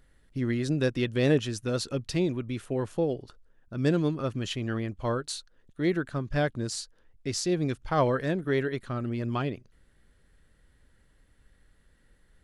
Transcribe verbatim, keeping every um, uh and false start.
He reasoned that the advantages thus obtained would be fourfold: a minimum of machinery and parts, greater compactness, a saving of power, and greater economy in mining.